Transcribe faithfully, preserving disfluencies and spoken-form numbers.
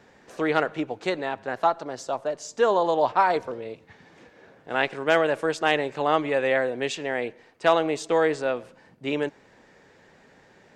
three hundred people kidnapped, and I thought to myself, that's still a little high for me. And I can remember that first night in Colombia there, the missionary telling me stories of demons.